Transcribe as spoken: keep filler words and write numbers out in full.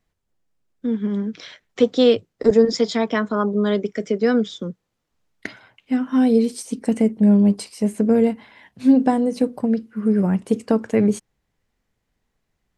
Hı hı. Peki ürün seçerken falan bunlara dikkat ediyor musun? Ya hayır, hiç dikkat etmiyorum açıkçası. Böyle bende çok komik bir huy var. TikTok'ta bir